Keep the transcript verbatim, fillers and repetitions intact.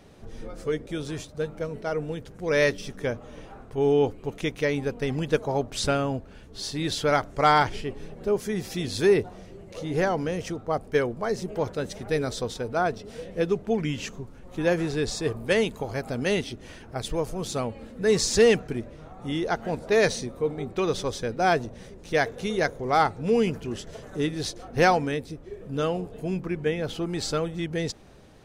foi que os estudantes perguntaram muito por ética, por, por que, que ainda tem muita corrupção, se isso era praxe. Então eu fiz, fiz ver que realmente o papel mais importante que tem na sociedade é do político, que deve exercer bem, corretamente, a sua função. Nem sempre, e acontece, como em toda a sociedade, que aqui e acolá, muitos, eles realmente não cumprem bem a sua missão de bem.